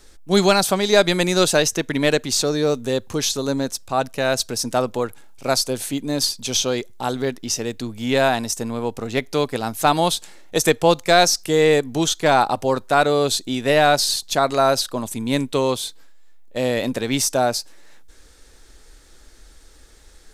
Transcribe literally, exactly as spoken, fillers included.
Muy buenas familia, bienvenidos a este primer episodio de Push the Limits Podcast presentado por Raster Fitness. Yo soy Albert y seré tu guía en este nuevo proyecto que lanzamos. Este podcast que busca aportaros ideas, charlas, conocimientos, eh, entrevistas